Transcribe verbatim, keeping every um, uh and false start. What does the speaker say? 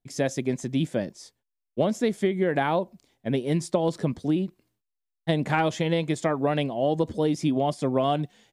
success against the defense. Once they figure it out and the install is complete and Kyle Shanahan can start running all the plays he wants to run